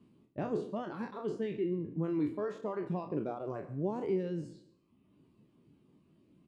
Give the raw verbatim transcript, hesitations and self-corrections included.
That was fun. I, I was thinking when we first started talking about it, like, what is